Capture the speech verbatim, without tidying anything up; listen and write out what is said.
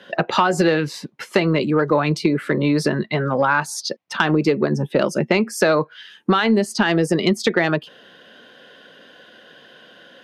a positive thing that you were going to for news in, in the last time we did Wins and Fails, I think. So mine this time is an Instagram account.